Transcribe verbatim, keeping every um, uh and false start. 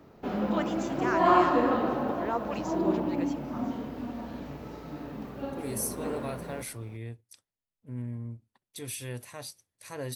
坐地起价这样，我不知道布里斯托是不是这个情况。布里斯托的话，它是属于，嗯，就是它它的